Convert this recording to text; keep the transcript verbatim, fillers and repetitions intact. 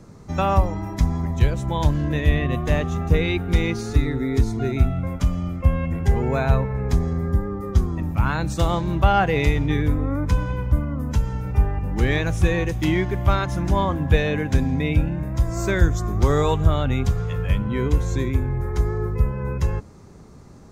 Thought for just one minute that you'd take me seriously and go out and find somebody new. When I said if you could find someone better than me, search the world, honey, and then you'll see.